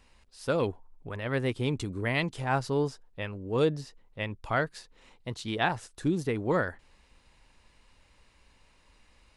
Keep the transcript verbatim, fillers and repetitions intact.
So, whenever they came to grand castles and woods and parks, and she asked whose they were,